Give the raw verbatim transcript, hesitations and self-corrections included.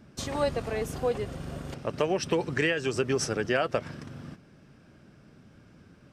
С чего это происходит? От того, что грязью забился радиатор.